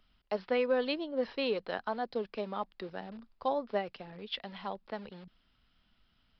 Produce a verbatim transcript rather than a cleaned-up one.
As they were leaving the theater, Anatole came up to them, called their carriage, and helped them in.